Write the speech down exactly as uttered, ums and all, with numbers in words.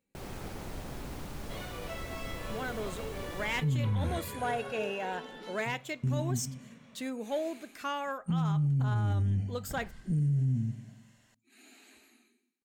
One of those ratchet, almost like a uh, ratchet post to hold the car up. Um, looks like...